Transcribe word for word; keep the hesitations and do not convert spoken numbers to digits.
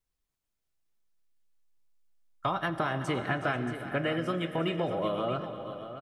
Có an toàn chị, an toàn. Cái đấy nó giống như phố đi bộ ở